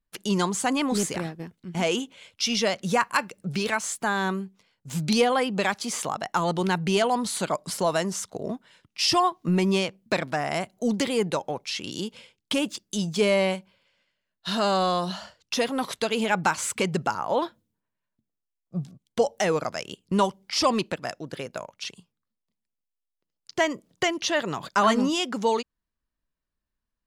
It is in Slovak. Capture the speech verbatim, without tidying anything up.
v inom sa nemusia. Mhm. Hej? Čiže ja ak vyrastám v bielej Bratislave alebo na bielom Slovensku, čo mne prvé udrie do očí, keď ide uh, Černoch, ktorý hrá basketbal po Eurovej. No čo mi prvé udrie do očí? Ten, ten Černoch, ale ano. Nie kvôli